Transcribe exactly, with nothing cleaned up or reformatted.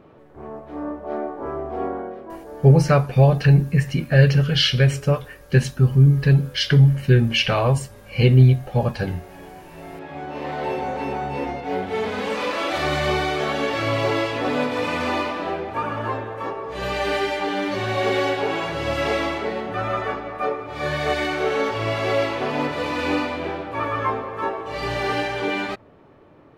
Rosa Porten ist die ältere Schwester des berühmten Stummfilmstars Henny Porten.